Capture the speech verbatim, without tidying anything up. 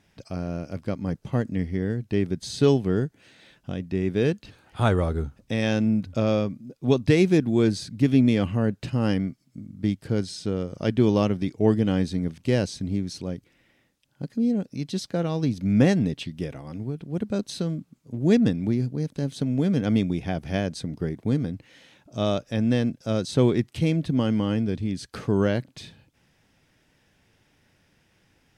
Uh, I've got my partner here, David Silver. Hi, David. Hi, Raghu. And, uh, well, David was giving me a hard time because uh, I do a lot of the organizing of guests, and he was like, how come you know you just got all these men that you get on? What what about some women? We we have to have some women. I mean, we have had some great women. Uh, and then, uh, so it came to my mind that he's correct.